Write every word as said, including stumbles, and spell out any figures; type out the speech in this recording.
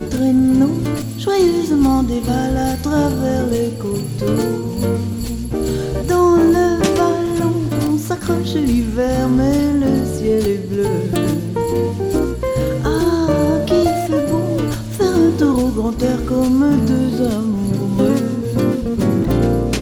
Traînons joyeusement des valles à travers les coteaux. Dans le ballon on s'accroche l'hiver, mais le ciel est bleu. Ah, qu'il fait beau faire un tour au grand air comme deux amoureux.